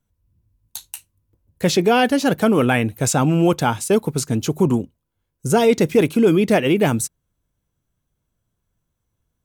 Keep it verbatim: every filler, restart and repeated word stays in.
Ka shiga tashar Kano Line ka samu mota sai ku fuskanci kudu. Za a yi tafiyar kilomita ɗari da hamsin.